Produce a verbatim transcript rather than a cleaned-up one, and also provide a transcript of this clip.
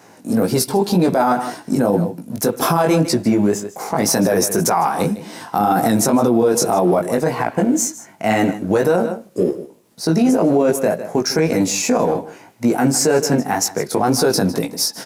You know, he's talking about, you know, departing to be with Christ, and that is to die. Uh, and some other words are whatever happens and whether or. So these are words that portray and show the uncertain aspects or uncertain things.